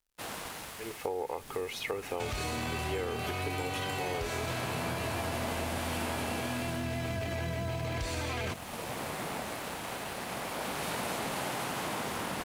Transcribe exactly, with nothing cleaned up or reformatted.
Rainfall occurs throughout the year, with the most holidays.